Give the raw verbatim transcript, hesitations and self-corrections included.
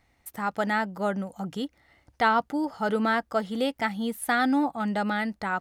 स्थापना गर्नुअघि, टापुहरूमा कहिलेकाहीँ सानो अन्डमान टापु